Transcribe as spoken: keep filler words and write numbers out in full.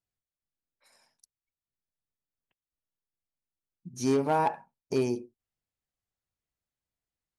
Lleva, eh,